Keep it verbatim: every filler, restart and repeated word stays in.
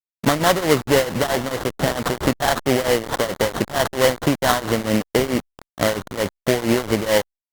my mother was diagnosed with cancer. She passed away. Like, uh, she passed away in two thousand eight, uh, like four years ago.